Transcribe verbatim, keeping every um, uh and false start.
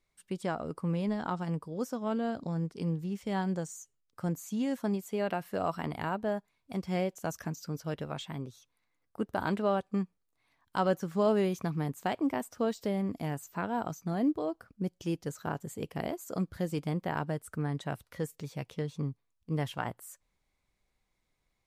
spielt ja Ökumene auch eine große Rolle und inwiefern das Konzil von Nicäa dafür auch ein Erbe enthält, das kannst du uns heute wahrscheinlich gut beantworten. Aber zuvor will ich noch meinen zweiten Gast vorstellen. Er ist Pfarrer aus Neuenburg, Mitglied des Rates E K S und Präsident der Arbeitsgemeinschaft christlicher Kirchen in der Schweiz.